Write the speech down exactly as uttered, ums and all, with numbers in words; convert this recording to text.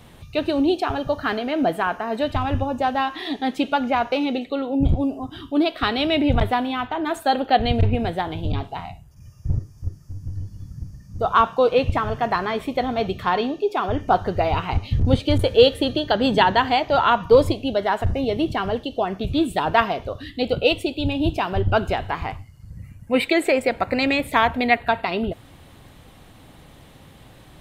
क्योंकि उन्हीं चावल को खाने में मज़ा आता है। जो चावल बहुत ज़्यादा चिपक जाते हैं बिल्कुल, उन, उन उन्हें खाने में भी मज़ा नहीं आता, ना सर्व करने में भी मज़ा नहीं आता है। तो आपको एक चावल का दाना इसी तरह मैं दिखा रही हूँ कि चावल पक गया है। मुश्किल से एक सीटी, कभी ज़्यादा है तो आप दो सीटी बजा सकते हैं यदि चावल की क्वांटिटी ज़्यादा है तो, नहीं तो एक सीटी में ही चावल पक जाता है। मुश्किल से इसे पकने में सात मिनट का टाइम लगता है।